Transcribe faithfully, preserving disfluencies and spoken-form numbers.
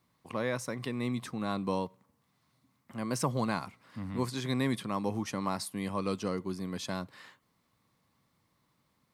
شغلایی هستن که نمیتونن با مثل هنر گفتش که نمیتونن با هوش مصنوعی حالا جایگزین بشن.